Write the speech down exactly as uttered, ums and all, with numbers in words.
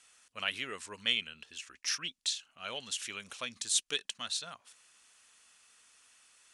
When I hear of Romain and his retreat, I almost feel inclined to spit myself.